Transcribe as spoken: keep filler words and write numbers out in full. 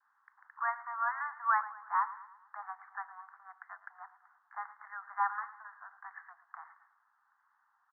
Qualsevol usuari sap, per experiència pròpia, que els programes no són perfectes.